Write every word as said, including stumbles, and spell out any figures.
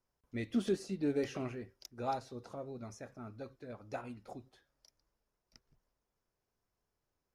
Mais tout ceci devait changer, grâce aux travaux d'un certain docteur Daryl Truth.